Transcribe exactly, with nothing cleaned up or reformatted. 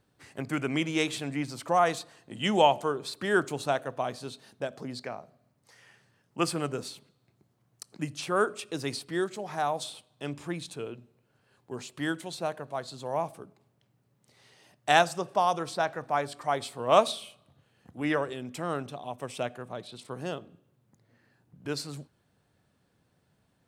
And through the mediation of Jesus Christ, you offer spiritual sacrifices that please God. Listen to this. The church is a spiritual house and priesthood where spiritual sacrifices are offered. As the Father sacrificed Christ for us, we are in turn to offer sacrifices for Him. This is